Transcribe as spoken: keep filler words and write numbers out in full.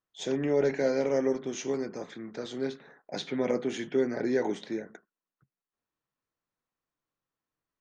Soinu oreka ederra lortu zuen eta fintasunez azpimarratu zituen haria guztiak.